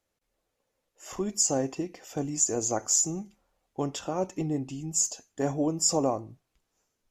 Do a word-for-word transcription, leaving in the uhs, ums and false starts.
Frühzeitig verließ er Sachsen und trat in den Dienst der Hohenzollern.